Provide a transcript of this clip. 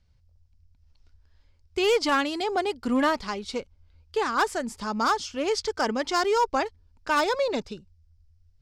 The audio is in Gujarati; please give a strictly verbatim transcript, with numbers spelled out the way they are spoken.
તે જાણીને મને ઘૃણા થાય છે કે આ સંસ્થામાં શ્રેષ્ઠ કર્મચારીઓ પણ કાયમી નથી.